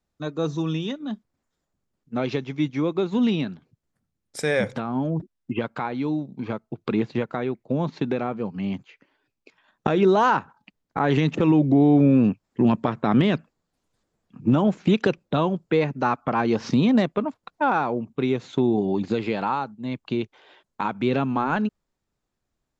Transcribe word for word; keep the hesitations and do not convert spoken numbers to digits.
na gasolina, nós já dividiu a gasolina. Certo. Então, já caiu, já, o preço já caiu consideravelmente. Aí lá, a gente alugou um, um apartamento, não fica tão perto da praia assim, né? Para não ficar um preço exagerado, né? Porque a beira-mar